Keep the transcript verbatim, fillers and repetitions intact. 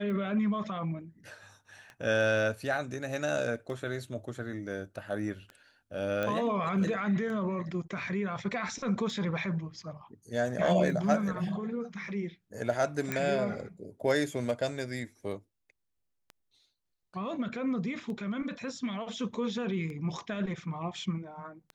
هيبقى انهي مطعم؟ آه في عندنا هنا كشري اسمه كشري التحرير. آه يعني اه، عند عندنا برضو تحرير على فكرة احسن كشري بحبه بصراحة. يعني اه يعني الى حد دونا عن كله تحرير. الى حد تحرير. ما كويس، والمكان نظيف. اه، المكان نضيف، وكمان بتحس معرفش الكشري مختلف، معرفش من عن